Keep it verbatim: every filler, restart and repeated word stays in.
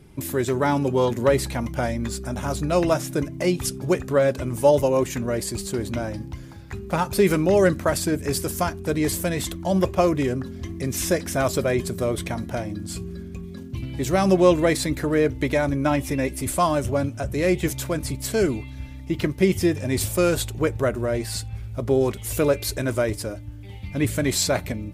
for his around the world race campaigns and has no less than eight Whitbread and Volvo Ocean races to his name. Perhaps even more impressive is the fact that he has finished on the podium in six out of eight of those campaigns. His round the world racing career began in nineteen eighty-five when, at the age of twenty-two, he competed in his first Whitbread race aboard Phillips Innovator, and he finished second.